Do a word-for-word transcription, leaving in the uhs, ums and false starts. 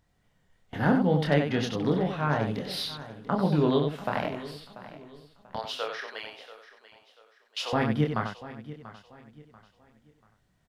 And I'm going to take just a little hiatus. I'm going to do a little fast on social media so I can get my